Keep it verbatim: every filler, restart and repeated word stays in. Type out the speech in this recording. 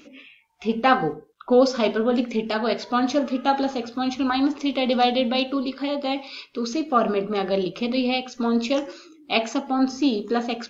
Theta को cos hyperbolic theta को exponential theta plus exponential minus theta divided by two लिखा जाता है। तो उसी फॉर्मेट में अगर लिखे तो यह exponential x upon C plus x